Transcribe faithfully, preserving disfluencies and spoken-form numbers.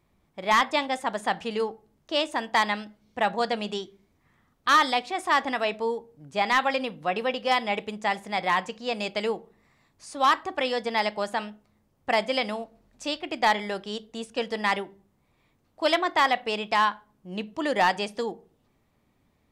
రాజ్యాంగ సభ సభ్యులు కె సంతానం ప్రబోధమిది. ఆ లక్ష్య సాధన వైపు జనావళిని వడివడిగా నడిపించాల్సిన రాజకీయ నేతలు స్వార్థ ప్రయోజనాల కోసం ప్రజలను చీకటిదారుల్లోకి తీసుకెళ్తున్నారు. కులమతాల పేరిట నిప్పులు రాజేస్తూ